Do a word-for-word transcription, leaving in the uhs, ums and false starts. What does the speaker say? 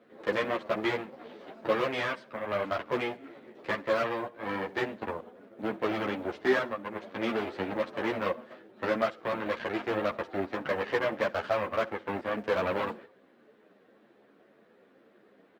Tenemos también colonias como la de Marconi que han quedado eh, dentro de un polígono industrial donde hemos tenido y seguimos teniendo problemas con el ejercicio de la prostitución callejera, aunque atajado gracias precisamente a la labor